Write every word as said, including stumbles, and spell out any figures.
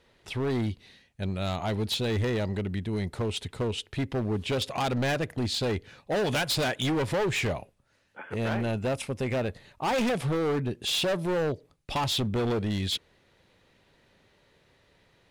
three, and uh, I would say, hey, I'm going to be doing Coast to Coast, people would just automatically say, oh, that's that U F O show. And right. uh, that's what they got it. I have heard several possibilities